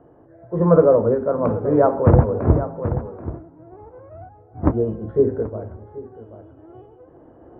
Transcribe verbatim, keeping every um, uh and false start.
कुछ मत करो भैया, कर्म करो, फिर आपको वजन हो जाए, आपको वजन हो जाए। ये विशेष कृपा है, विशेष कृपा है।